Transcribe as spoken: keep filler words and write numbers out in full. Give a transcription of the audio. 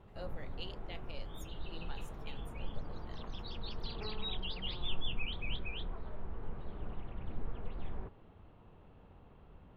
Over eight decades, we must cancel the limit.